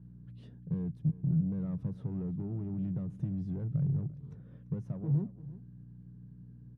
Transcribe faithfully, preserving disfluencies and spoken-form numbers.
Euh, tu mets l'emphase sur le logo ou l'identité visuelle, par exemple. Je voulais savoir. Mm-hmm.